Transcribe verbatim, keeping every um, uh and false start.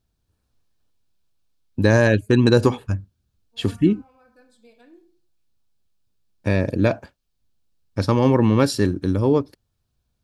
ده الفيلم ده تحفة. هو شفتيه؟ عصام عمر ده مش بيغني؟ آه لا. عصام عمر ممثل اللي هو